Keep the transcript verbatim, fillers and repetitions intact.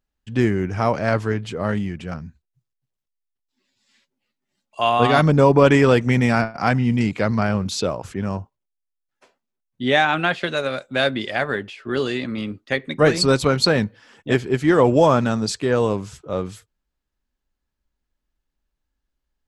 dude. How average are you, John? Uh, like I'm a nobody, like meaning I, I'm unique. I'm my own self, you know? Yeah, I'm not sure that that'd be average, really. I mean, technically. Right, so that's what I'm saying. Yeah. If if you're a one on the scale of of